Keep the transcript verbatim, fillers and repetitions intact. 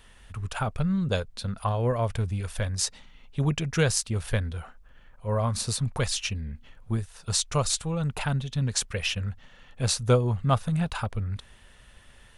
It would happen that an hour after the offence he would address the offender, or answer some question with as trustful and candid an expression as though nothing had happened.